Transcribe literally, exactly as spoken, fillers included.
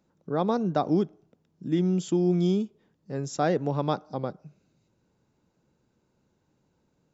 Raman Daud Lim Soo Ngee and Syed Mohamed Ahmed